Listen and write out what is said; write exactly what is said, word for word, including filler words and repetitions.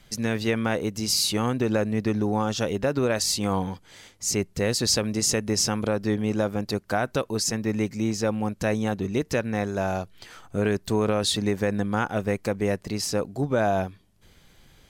dix-neuvième édition de la nuit de louange et d'adoration. C'était ce samedi sept décembre deux mille vingt-quatre au sein de l'église Montagne de l'Éternel. Retour sur l'événement avec Béatrice Gouba.